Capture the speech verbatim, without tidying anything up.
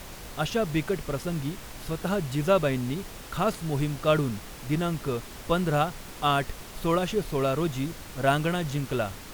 अशा बिकट प्रसंगी स्वतः जिजाबाईंनी खास मोहीम काढून दिनांक पंधरा आठ सोळाशे सोळा रोजी रांगणा जिंकला.